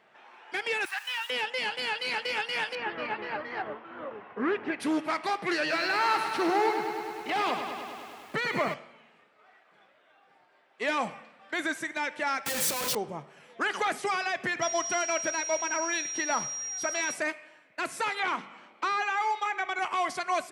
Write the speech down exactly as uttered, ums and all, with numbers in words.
Let me understand. Neil, Neil, Neil, Neil, Neil, Neil, Neil, Neil, Neil, Neil. Ricky Tupac, go play your last tune. Yo, people. Yo, busy signal can't kill South Trooper. Request to all I people who turn out tonight, but man a real killer. So me I say, that song ya, all the woman in the house and